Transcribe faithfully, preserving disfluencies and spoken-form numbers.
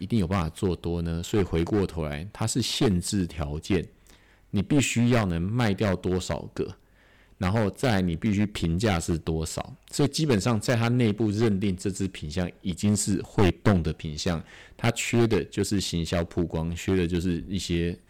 一定有办法做多呢？所以回过头来，它是限制条件，你必须要能卖掉多少个，然后再来你必须评价是多少。所以基本上在它内部认定这支品项已经是会动的品项，它缺的就是行销曝光，缺的就是一些